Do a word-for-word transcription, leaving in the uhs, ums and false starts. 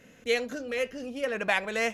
เตียงครึ่งเมตรครึ่งเหี้ยอะไรเดี๋ยวแบ่งไปเลย